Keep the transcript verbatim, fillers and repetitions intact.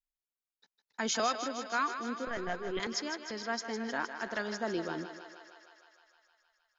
Això va provocar un torrent de violència que es va estendre a través del Líban.